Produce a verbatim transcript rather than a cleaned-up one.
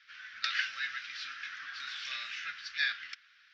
And that's the way Ricky puts his uh, shrimp scampi.